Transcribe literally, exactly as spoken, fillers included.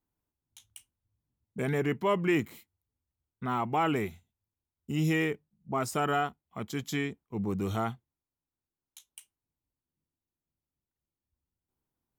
Benin Republic na-agbalị ihe gbasara ọchịchị obodo ha.